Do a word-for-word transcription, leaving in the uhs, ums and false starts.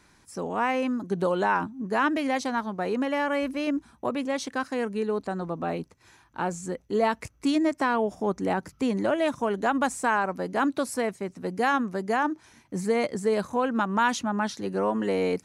צהריים גדולה, גם בגלל שאנחנו באים אליה רעבים, או בגלל שככה הרגילו אותנו בבית. אז להקטין את הארוחות, להקטין, לא לאכול גם בשר וגם תוספת וגם וגם, זה, זה יכול ממש ממש לגרום